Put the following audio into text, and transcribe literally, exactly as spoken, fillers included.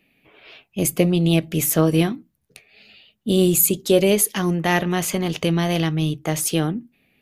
este mini episodio. Y si quieres ahondar más en el tema de la meditación,